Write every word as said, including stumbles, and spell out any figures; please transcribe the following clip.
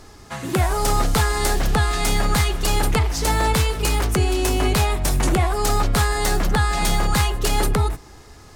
Я лопаю твои лайки, как шарики в тире. Я лопаю твои лайки, будто